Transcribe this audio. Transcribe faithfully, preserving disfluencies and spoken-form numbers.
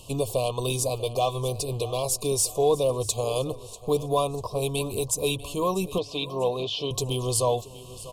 in the families and the government in Damascus for their return, with one claiming it's a purely procedural issue to be resolved.